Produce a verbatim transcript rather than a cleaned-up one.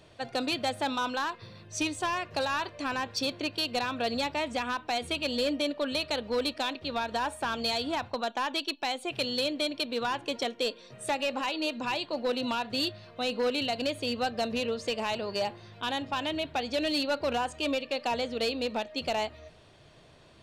गंभीर दर्शन मामला सिरसा कलार थाना क्षेत्र के ग्राम रनिया का, जहां पैसे के लेन देन को लेकर गोलीकांड की वारदात सामने आई है। आपको बता दें कि पैसे के लेन देन के विवाद के चलते सगे भाई ने भाई को गोली मार दी। वहीं गोली लगने से युवक गंभीर रूप से घायल हो गया। आनन फानन में परिजनों ने युवक को राजकीय मेडिकल कॉलेज उरई में भर्ती कराया।